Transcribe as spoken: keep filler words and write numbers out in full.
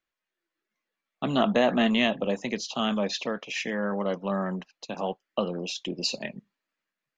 I'm not Batman yet, but I think it's time I start to share what I've learned to help others do the same.